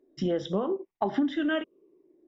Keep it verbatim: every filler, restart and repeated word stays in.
Si és bo, el funcionari